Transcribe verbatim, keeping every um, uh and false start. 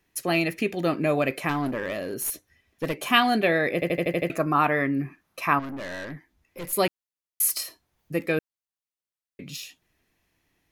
explain, if people don't know what a calendar is, that a calendar, it, it, it, it's like a modern calendar. It's like that goes